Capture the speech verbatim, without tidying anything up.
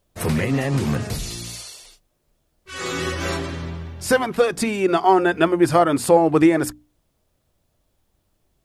For men and women. seven thirteen on Namibi's Heart and Soul with Ian.